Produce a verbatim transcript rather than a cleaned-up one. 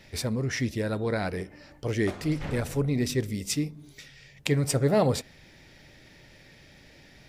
Siamo riusciti a elaborare progetti e a fornire servizi che non sapevamo